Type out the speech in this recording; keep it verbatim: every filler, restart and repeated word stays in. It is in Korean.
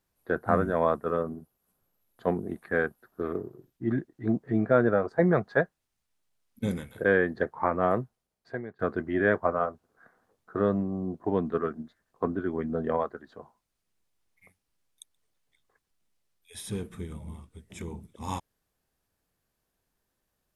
이제 다른 음. 영화들은 좀 이렇게 그 일, 인, 인간이라는 생명체에 네네네. 이제 관한 생명체의 미래에 관한 그런 부분들을 건드리고 있는 영화들이죠. 에스에프 영화 그쪽. 아,